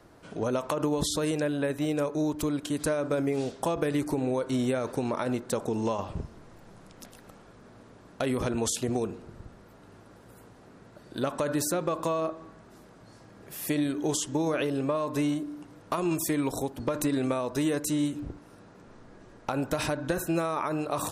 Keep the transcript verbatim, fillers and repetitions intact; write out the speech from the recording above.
ولقد وصينا الذين أوتوا الكتاب من قبلكم وإياكم أن اتقوا الله. أيها المسلمون، لقد سبق في الأسبوع الماضي أم في الخطبة الماضية أن تحدثنا عن أخبار